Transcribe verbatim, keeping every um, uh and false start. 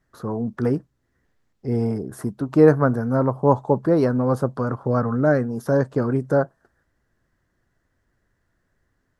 o un Play, eh, si tú quieres mantener los juegos copia, ya no vas a poder jugar online. Y sabes que ahorita,